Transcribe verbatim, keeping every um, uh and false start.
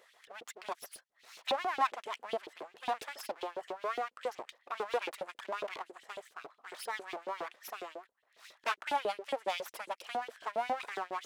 Next, in order not to get grievances, he entrusted me with the royal present, on letter to the commander of the faithful, our sovereign lord, saying, that pray and give these to the caliph Harun al-Rashid.